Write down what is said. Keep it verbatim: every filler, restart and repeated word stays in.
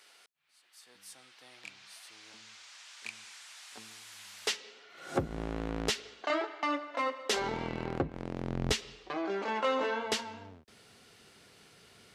Said some things to you.